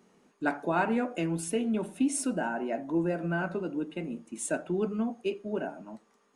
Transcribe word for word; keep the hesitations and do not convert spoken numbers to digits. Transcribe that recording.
L'Acquario è un segno fisso d'aria governato da due pianeti, Saturno e Urano.